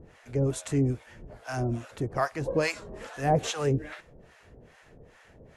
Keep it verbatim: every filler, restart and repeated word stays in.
goes to um, to carcass weight. It actually